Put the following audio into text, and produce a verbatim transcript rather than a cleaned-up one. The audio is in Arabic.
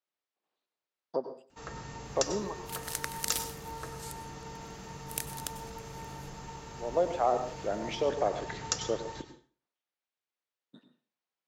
طب طب مين ما... والله مش عارف يعني، مش شرط على فكرة، مش شرط.